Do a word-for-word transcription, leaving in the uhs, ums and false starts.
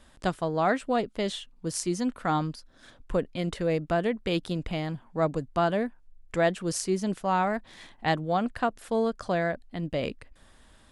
Stuff a large whitefish with seasoned crumbs, put into a buttered baking pan, rub with butter, dredge with seasoned flour, add one cupful of claret, and bake.